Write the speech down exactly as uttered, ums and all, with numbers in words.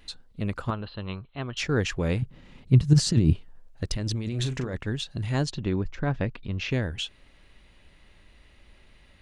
in a condescending, amateurish way, into the city, attends meetings of directors, and has to do with traffic in shares.